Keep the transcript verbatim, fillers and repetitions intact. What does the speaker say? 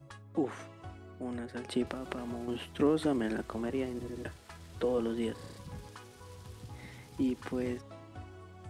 Uf, una salchipapa monstruosa me la comería en todos los días. Y pues